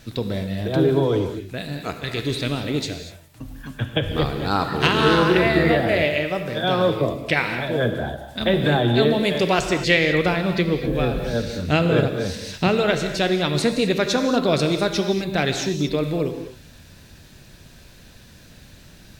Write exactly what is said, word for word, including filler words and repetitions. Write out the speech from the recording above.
Tutto bene, eh? Tu... voi. Beh, perché tu stai male, che c'hai? No, Napoli. Ah, eh, vabbè, vabbè, dai, capo. Eh, dai. Eh, dai, è un momento passeggero, dai, non ti preoccupare. Allora, allora se ci arriviamo, sentite, facciamo una cosa, vi faccio commentare subito al volo.